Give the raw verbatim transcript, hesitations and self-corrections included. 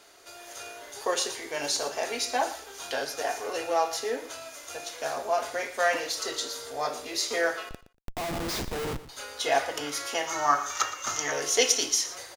Of course, if you're going to sew heavy stuff, it does that really well too. But you've got a lot of great variety of stitches with a lot of use here on this Japanese Kenmore in the early sixties.